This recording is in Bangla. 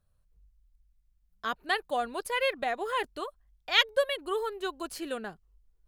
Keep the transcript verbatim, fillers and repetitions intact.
আপনার কর্মচারীর ব্যবহার তো একদমই গ্রহণযোগ্য ছিল না।